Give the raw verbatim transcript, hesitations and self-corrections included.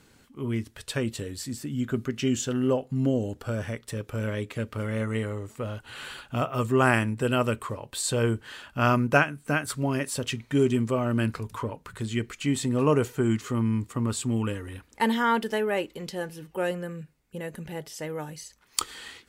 with potatoes is that you could produce a lot more per hectare, per acre, per area of uh, uh, of land than other crops. So um, that that's why it's such a good environmental crop, because you're producing a lot of food from from a small area. And how do they rate in terms of growing them, you know, compared to, say, rice?